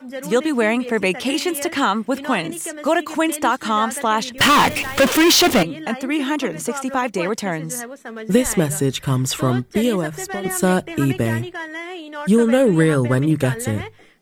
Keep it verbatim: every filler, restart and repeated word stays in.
you'll be wearing for vacations to come with Quince. Go to quince.com slash pack for free shipping and three hundred sixty-five day returns. This message comes from B O F sponsor eBay. You'll know real when you get it.